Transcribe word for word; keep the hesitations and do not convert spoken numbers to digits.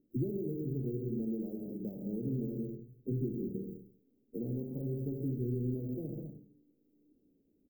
Again, this is a way to remember life is about more than one particular. And I'm a part of something bigger than myself.